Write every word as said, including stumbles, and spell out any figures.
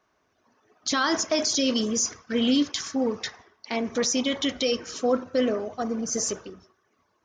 Charles H. Davies relieved Foote and proceeded to take Fort Pillow on the Mississippi.